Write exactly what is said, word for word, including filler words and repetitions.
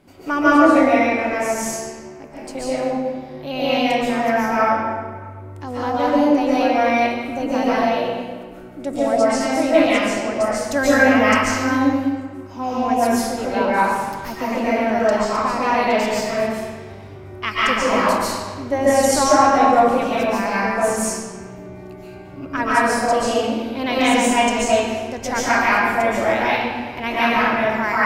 Mom was forgetting us like two, and turns out eleven. They went. They got a divorce, pretty divorce. During that time, home was pretty rough. I think they never really talked about it. Just sort of acted out. The straw that broke Campbell's back was I was fourteen, and I decided to take the truck out for a joyride, and I got out of the car.